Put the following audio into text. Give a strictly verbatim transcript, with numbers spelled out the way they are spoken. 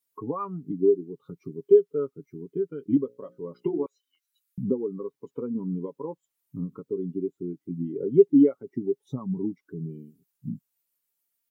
к вам и говорю, вот хочу вот это, хочу вот это, либо спрашиваю, а что у вас есть? Довольно распространенный вопрос, который интересует людей. А если я хочу вот сам ручками